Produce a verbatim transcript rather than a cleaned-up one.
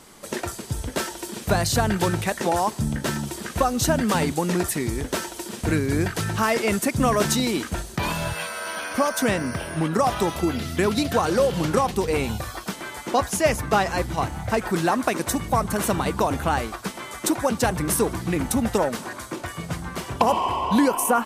แฟชั่นบนแคทวอล์กฟังก์ชันใหม่บนมือถือหรือ High-End Technology เพราะเทรนด์หมุนรอบตัวคุณเร็วยิ่งกว่าโลกหมุนรอบตัวเอง Popses by iPod ให้คุณล้ำไปกับทุกความทันสมัยก่อนใครทุกวันจันทร์ถึงศุกร์หนึ่งทุ่มตรงป๊อปเลือกซะ